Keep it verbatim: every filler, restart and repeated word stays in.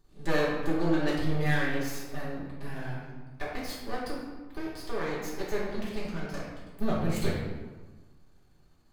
the the woman that he marries, and uh, it's what's a great story. It's it's an interesting concept. No, interesting.